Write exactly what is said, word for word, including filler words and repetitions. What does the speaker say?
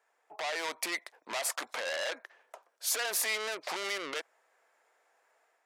바이오틱 마스크팩, 센스 있는 국민 매